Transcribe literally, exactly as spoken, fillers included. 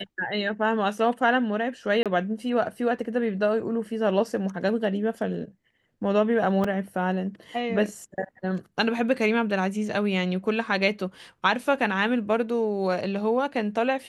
ايوه فاهمه، اصل هو فعلا مرعب شويه، وبعدين في وقت في وقت كده بيبداوا يقولوا فيه طلاسم وحاجات غريبه، فالموضوع بيبقى مرعب فعلا. ايوه. بس آم، انا بحب كريم عبد العزيز قوي يعني، وكل حاجاته. عارفه كان عامل برضو اللي هو كان طالع